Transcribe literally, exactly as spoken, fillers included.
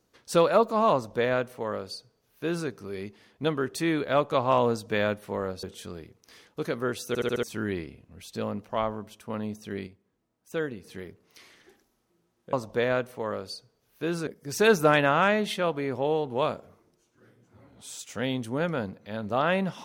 So alcohol is bad for us physically. Number two, alcohol is bad for us spiritually. Look at verse thirty-three. We're still in Proverbs twenty-three, thirty-three. Alcohol is bad for us physically. It says, thine eyes shall behold what? Strange women, and thine